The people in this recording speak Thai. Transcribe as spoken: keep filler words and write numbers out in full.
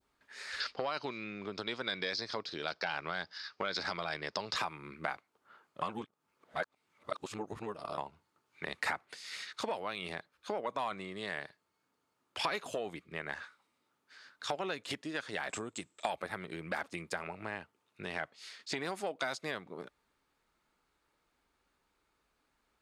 เพราะว่าคุณคุณโทนี่ เฟอร์นันเดสเนี่ยเขาถือหลักการว่าเวลาจะทำอะไรเนี่ยต้องทำแบบลองดูแบบสมมติสมมติลองเนี่ยครับเขาบอกว่าอย่างนี้ฮะเขาบอกว่าตอนนี้เนี่ยเพราะไอ้โควิดเนี่ยนะเขาก็เลยคิดที่จะขยายธุรกิจออกไปทำอย่างอื่นแบบจริงจังมากๆนะครับสิ่งที่เขาโฟกัสเนี่ย